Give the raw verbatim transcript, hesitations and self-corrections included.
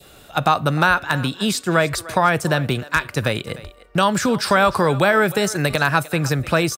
about the map and the Easter eggs prior to them being activated. Now, I'm sure Treyarch are aware of this and they're going to have things in place